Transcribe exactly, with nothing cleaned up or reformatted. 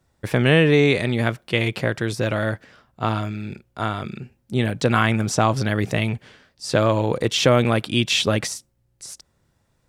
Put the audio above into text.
femininity, and you have gay characters that are, um, um, you know, denying themselves and everything. So it's showing like each like st-